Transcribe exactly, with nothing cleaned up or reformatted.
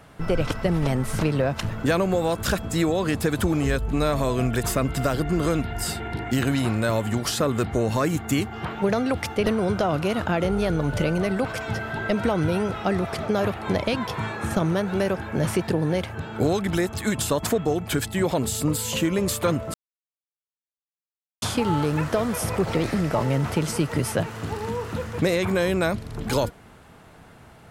Direkte mens vi løp. Gjennom over tretti år i T V to-nyhetene har hun blitt sendt verden rundt. I ruinene av jordskjelvet på Haiti. Hvordan lukter noen dager er det en gjennomtrengende lukt. En blanding av lukten av råttne egg sammen med råttne sitroner. Og blitt utsatt for Bård Tufte Johansens kyllingstunt. Kyllingdans borte ved inngangen til sykehuset. Med egne øyne, gratis.